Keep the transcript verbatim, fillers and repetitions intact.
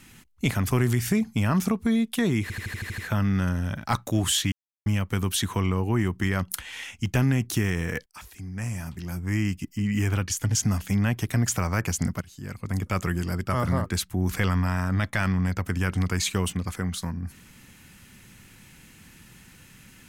Είχαν θορυβηθεί οι άνθρωποι και είχαν ε, ακούσει μία παιδοψυχολόγο, η οποία ήταν και Αθηναία, δηλαδή η έδρα της ήταν στην Αθήνα και έκανε εξτραδάκια στην επαρχία. Έρχονταν και τα άτρωγε, δηλαδή τα περνέτες που θέλαν να, να κάνουν τα παιδιά τους, να τα ισιώσουν, να τα φέρουν στον...